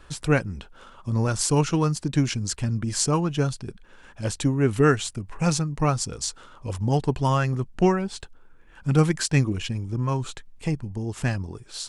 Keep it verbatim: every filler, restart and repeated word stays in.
is threatened unless social institutions can be so adjusted as to reverse the present process of multiplying the poorest and of extinguishing the most capable families.